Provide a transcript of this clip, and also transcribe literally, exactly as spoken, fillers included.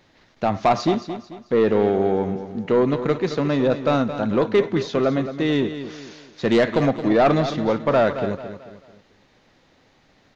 tan fácil, pero yo no creo que sea una idea tan, tan loca y pues solamente sería como cuidarnos igual para que la